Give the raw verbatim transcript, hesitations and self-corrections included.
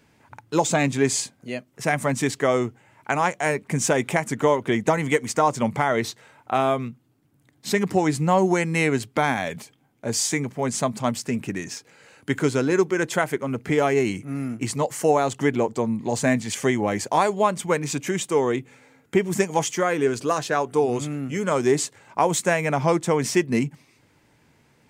Los Angeles, yep. San Francisco, and I uh, can say categorically, don't even get me started on Paris, um, Singapore is nowhere near as bad as Singaporeans sometimes think it is. Because a little bit of traffic on the P I E mm. is not four hours gridlocked on Los Angeles freeways. I once went, it's a true story, people think of Australia as lush outdoors. Mm. You know this. I was staying in a hotel in Sydney.